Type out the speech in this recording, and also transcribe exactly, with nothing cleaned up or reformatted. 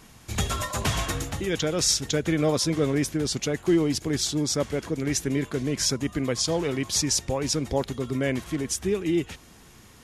I večeras četiri nova singla na listi vas očekuju. Ispali su sa prethodne liste Mirko and Mix sa Deep in My Soul, Ellipsis, Poison, Portugal The Man i Feel It Still i